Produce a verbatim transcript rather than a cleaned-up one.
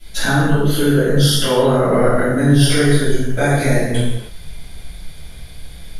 It's handled through the installer or administrator's backend.